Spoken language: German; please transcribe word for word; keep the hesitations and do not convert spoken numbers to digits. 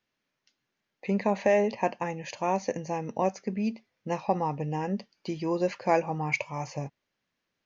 Pinkerfeld hat eine Straße in seinem Ortsgebiet nach Homma benannt, die Josef-Karl-Homma-Straße.